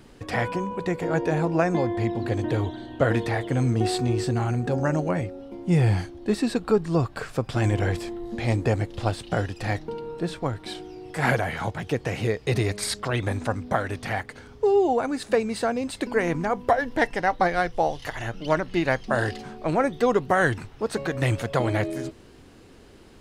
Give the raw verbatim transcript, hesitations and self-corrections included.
Attacking? What, they, what the hell landlord people gonna do? Bird attacking them, me sneezing on them, they'll run away. Yeah, this is a good look for planet Earth. Pandemic plus bird attack. This works. God, I hope I get to hear idiots screaming from bird attack. Ooh, I was famous on Instagram, now bird pecking out my eyeball. God, I want to be that bird. I want to do the bird. What's a good name for doing that?